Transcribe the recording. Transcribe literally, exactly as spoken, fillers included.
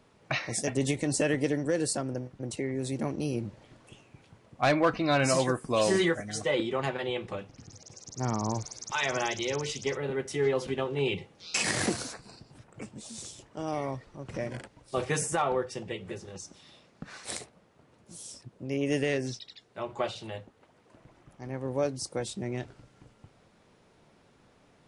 I said, did you consider getting rid of some of the materials you don't need? I'm working on an this overflow. This is your right first day. You don't have any input. No. I have an idea. We should get rid of the materials we don't need. Oh, okay. Look, this is how it works in big business. Indeed it is. Don't question it. I never was questioning it.